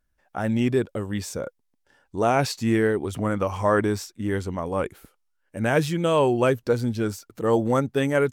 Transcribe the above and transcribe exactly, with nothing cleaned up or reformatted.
I needed a reset. Last year was one of the hardest years of my life. And as you know, life doesn't just throw one thing at a